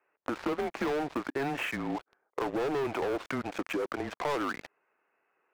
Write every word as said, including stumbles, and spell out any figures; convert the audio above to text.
The seven kilns of Enshu are well known to all students of Japanese pottery.